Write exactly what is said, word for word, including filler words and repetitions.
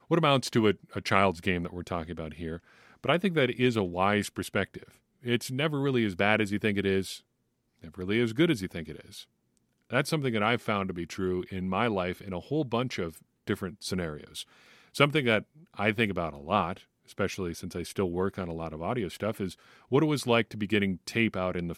what amounts to a, a child's game that we're talking about here. But I think that is a wise perspective. It's never really as bad as you think it is, never really as good as you think it is. That's something that I've found to be true in my life in a whole bunch of different scenarios. Something that I think about a lot, especially since I still work on a lot of audio stuff, is what it was like to be getting tape out in the